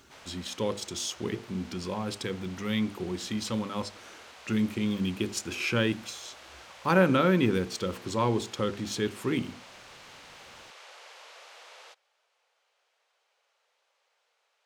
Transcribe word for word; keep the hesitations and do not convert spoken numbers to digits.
He starts to sweat and desires to have the drink, or he sees someone else drinking and he gets the shakes. I don't know any of that stuff because I was totally set free.